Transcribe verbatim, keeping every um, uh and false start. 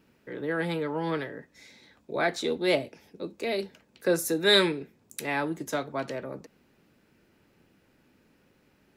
or they're a hanger on, or watch your back, okay? Because to them, yeah, we could talk about that all day.